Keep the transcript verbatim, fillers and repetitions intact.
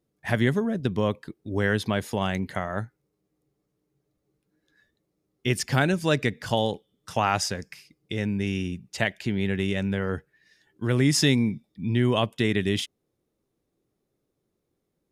Have you ever read the book, Where's My Flying Car? It's kind of like a cult classic in the tech community, and they're releasing new updated issues.